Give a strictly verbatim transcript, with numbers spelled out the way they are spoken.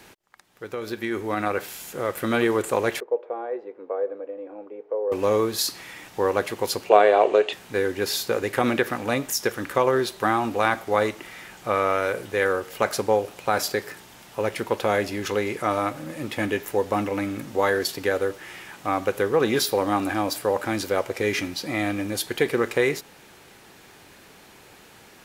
For those of you who are not uh, familiar with electrical ties, you can buy them at any Home Depot or Lowe's or electrical supply outlet. They're just, uh, they come in different lengths, different colors, brown, black, white. Uh, they're flexible plastic electrical ties, usually uh, intended for bundling wires together. Uh, but they're really useful around the house for all kinds of applications. And in this particular case,